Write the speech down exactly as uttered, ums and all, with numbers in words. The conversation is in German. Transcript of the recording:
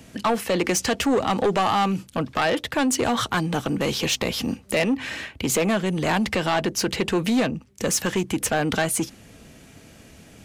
auffälliges Tattoo am Oberarm. Und bald kann sie auch anderen welche stechen. Denn die Sängerin lernt gerade zu tätowieren. Das verriet die zweiunddreißig